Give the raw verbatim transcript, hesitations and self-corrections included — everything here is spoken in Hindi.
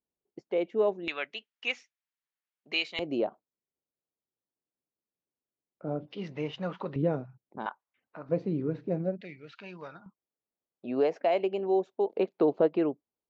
स्टैचू ऑफ लिबर्टी किस देश ने दिया? अ, किस देश ने उसको दिया? हाँ। अब वैसे यूएस के अंदर तो यूएस का ही हुआ ना? यूएस का है, लेकिन वो उसको एक तोहफा के रूप